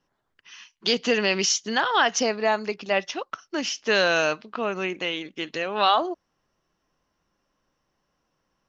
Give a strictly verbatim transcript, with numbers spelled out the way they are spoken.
Getirmemiştin ama çevremdekiler çok konuştu bu konuyla ilgili. Vallahi